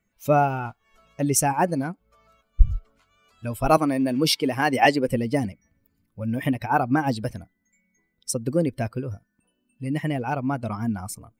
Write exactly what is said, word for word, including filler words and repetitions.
فاللي ساعدنا لو فرضنا ان المشكله هذه عجبت الاجانب وانه احنا كعرب ما عجبتنا، صدقوني بتاكلوها، لان احنا العرب ما دروا عنا اصلا.